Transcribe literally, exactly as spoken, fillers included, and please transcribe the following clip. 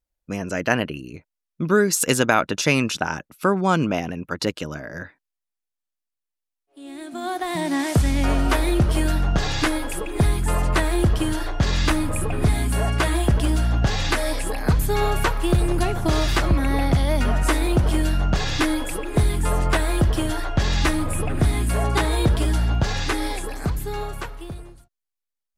man's identity. Bruce is about to change that for one man in particular.